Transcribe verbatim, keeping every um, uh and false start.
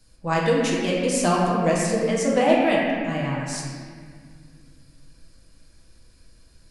"Why don't you get yourself arrested as a vagrant?" I asked.